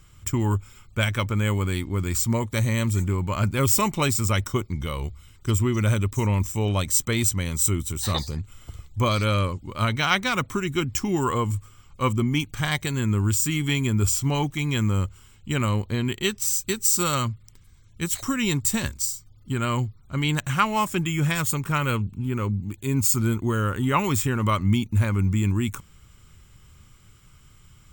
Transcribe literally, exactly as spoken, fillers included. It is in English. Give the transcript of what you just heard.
tour back up in there where they where they smoke the hams and do a. There were some places I couldn't go because we would have had to put on full like spaceman suits or something. But uh, I got I got a pretty good tour of of the meat packing and the receiving and the smoking and the you know and it's it's uh it's pretty intense. You know, I mean, how often do you have some kind of, you know, incident where you're always hearing about meat and having being recalled?